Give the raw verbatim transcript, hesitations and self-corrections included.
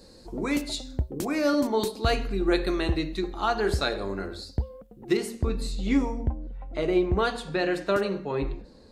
which will most likely recommend it to other site owners. This puts you at a much better starting point